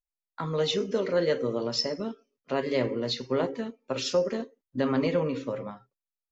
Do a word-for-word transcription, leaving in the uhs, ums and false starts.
Amb l'ajut del ratllador de la ceba, ratlleu la xocolata per sobre de manera uniforme.